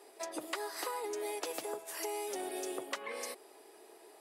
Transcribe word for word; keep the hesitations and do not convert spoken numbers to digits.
You know how to make me feel pretty.